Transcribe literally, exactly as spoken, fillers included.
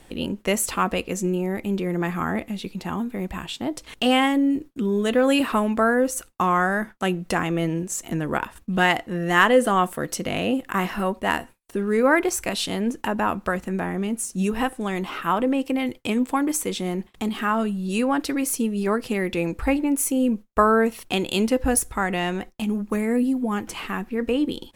This topic is near and dear to my heart. As you can tell, I'm very passionate. And literally home births are like diamonds in the rough. But that is all for today. I hope that through our discussions about birth environments, you have learned how to make an informed decision and how you want to receive your care during pregnancy, birth, and into postpartum, and where you want to have your baby.